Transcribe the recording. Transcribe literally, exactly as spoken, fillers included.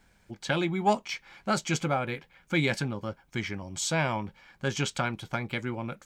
telly we watch. That's just about it for yet another Vision on Sound. There's just time to thank everyone at